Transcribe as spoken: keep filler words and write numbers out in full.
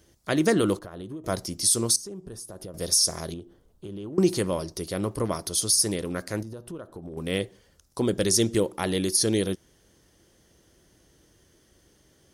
A livello locale i due partiti sono sempre stati avversari e le uniche volte che hanno provato a sostenere una candidatura comune, come per esempio alle elezioni regionali